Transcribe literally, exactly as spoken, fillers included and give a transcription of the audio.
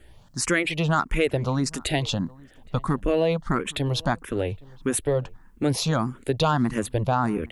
The stranger did not pay them the least attention, but Corpoyle approached him respectfully, whispered, "Monsieur, the diamond has been valued."